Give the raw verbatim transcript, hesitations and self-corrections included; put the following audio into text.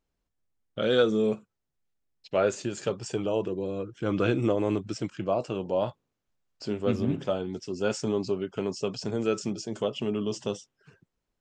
Hey, also, ich weiß, hier ist gerade ein bisschen laut, aber wir haben da hinten auch noch eine bisschen privatere Bar, beziehungsweise so einen Mhm. kleinen mit so Sesseln und so. Wir können uns da ein bisschen hinsetzen, ein bisschen quatschen, wenn du Lust hast.